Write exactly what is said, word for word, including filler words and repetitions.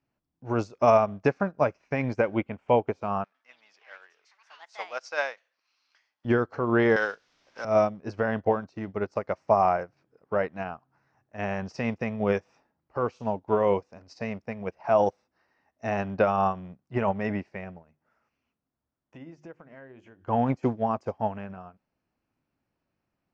res, um, different like things that we can focus on in these areas. So let's, so say, let's say your career um, is very important to you, but it's like a five right now. And same thing with personal growth, and same thing with health, and um, you know, maybe family. These different areas you're going to want to hone in on.